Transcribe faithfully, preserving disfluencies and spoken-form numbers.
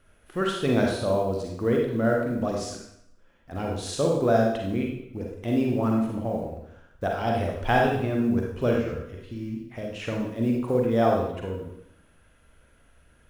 First thing I saw was a great American bison, and I was so glad to meet with anyone from home that I'd have patted him with pleasure if he had shown any cordiality toward me.